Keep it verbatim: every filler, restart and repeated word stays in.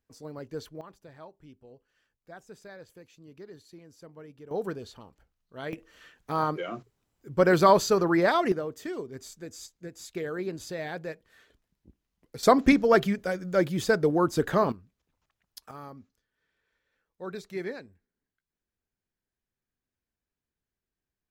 counseling like this wants to help people, that's the satisfaction you get, is seeing somebody get over this hump, right? Um, yeah. But there's also the reality, though, too, that's that's that's scary and sad, that some people, like you like you said, the word succumb, um, or just give in.